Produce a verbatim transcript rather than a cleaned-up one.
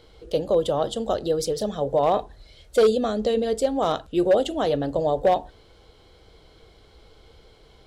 警告咗中國要小心後果。謝爾曼對美國之音話，如果中華人民共和國